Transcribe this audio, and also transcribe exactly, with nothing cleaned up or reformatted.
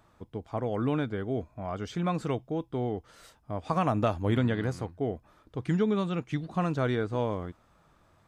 또 바로 언론에 대고 아주 실망스럽고 또 화가 난다 뭐 이런 이야기를 했었고 또 김종규 선수는 귀국하는 자리에서